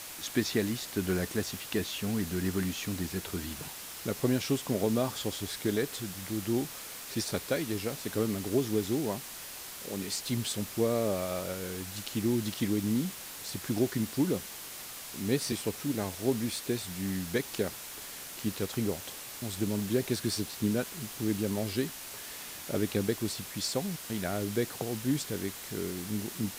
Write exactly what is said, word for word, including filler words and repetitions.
spécialiste de la classification et de l'évolution des êtres vivants. La première chose qu'on remarque sur ce squelette du dodo, c'est sa taille déjà, c'est quand même un gros oiseau, hein. On estime son poids à dix kilos, dix kilos et demi, c'est plus gros qu'une poule, mais c'est surtout la robustesse du bec qui est intrigante. On se demande bien qu'est-ce que cet animal pouvait bien manger avec un bec aussi puissant. Il a un bec robuste avec une, une